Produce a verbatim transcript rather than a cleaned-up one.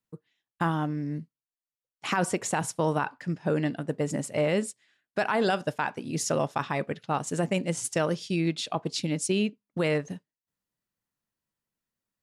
um, how successful that component of the business is. But I love the fact that you still offer hybrid classes. I think there's still a huge opportunity with